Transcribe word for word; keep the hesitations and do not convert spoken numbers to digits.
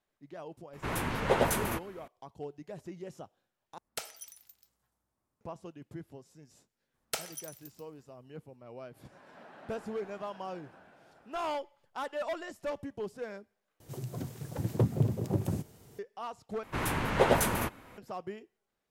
The guy open and say, you are accord. The guy say, yes, sir. Pastor, they pray for sins. And the guy say, sorry, sir, I'm here for my wife. Person will never marry. Now, I they always tell people, say, they ask questions, Sabi.